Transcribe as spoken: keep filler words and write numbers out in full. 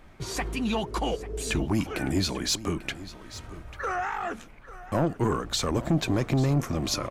Dissecting your corpse. Too weak and easily spooked. All Uruks are looking to make a name for themselves.